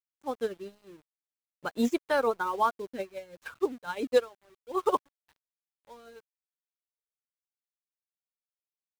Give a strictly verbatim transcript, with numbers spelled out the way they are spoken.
캐릭터들이 막 이십 대로 나와도 되게 좀 나이 들어 보이고 어,